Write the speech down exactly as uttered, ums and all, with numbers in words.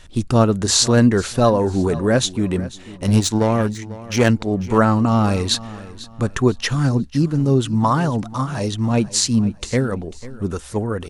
He thought of the slender fellow who had rescued him and his large, gentle brown eyes. But to a child, even those mild eyes might seem terrible with authority.